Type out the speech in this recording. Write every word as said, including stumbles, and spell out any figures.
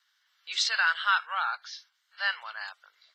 You sit on hot rocks, then what happens?